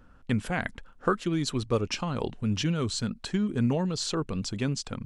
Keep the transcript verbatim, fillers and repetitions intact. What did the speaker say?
In fact, Hercules was but a child when Juno sent two enormous serpents against him.